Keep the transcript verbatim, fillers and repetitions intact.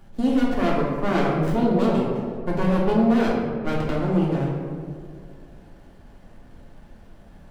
He had traveled far and seen many, but there had been none like Evelina.